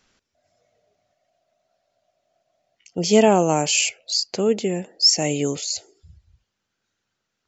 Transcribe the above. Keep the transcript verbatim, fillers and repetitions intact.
ералаш студия союз